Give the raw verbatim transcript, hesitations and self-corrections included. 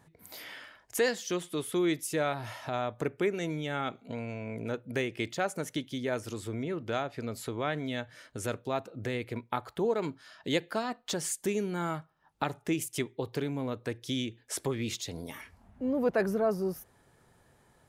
Це що стосується а, припинення м, на деякий час, наскільки я зрозумів, да, фінансування зарплат деяким акторам. Яка частина артистів отримала такі сповіщення? Ну, ви так зразу